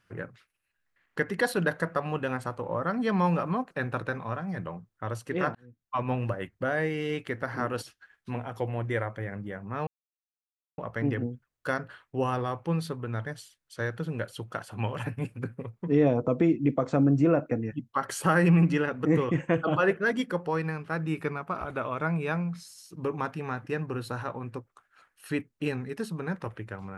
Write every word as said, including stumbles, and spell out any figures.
Ya. Ketika sudah ketemu dengan satu orang, ya mau nggak mau entertain orangnya dong. Harus kita Iya. ngomong baik-baik, kita Hmm. harus mengakomodir apa yang dia mau, apa yang dia Mhm. butuhkan. Walaupun sebenarnya s- saya tuh nggak suka sama orang itu. Iya, tapi dipaksa menjilat kan ya. Dipaksain menjilat, betul. Nah, balik lagi ke poin yang tadi, kenapa ada orang yang s- ber- mati-matian berusaha untuk fit in. Itu sebenarnya topik yang menarik.